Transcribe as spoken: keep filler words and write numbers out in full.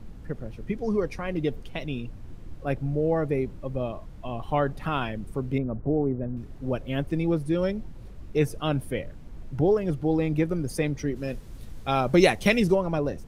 peer pressure. People who are trying to give Kenny like more of a of a, a hard time for being a bully than what Anthony was doing is unfair. Bullying is bullying. Give them the same treatment. Uh, but yeah, Kenny's going on my list.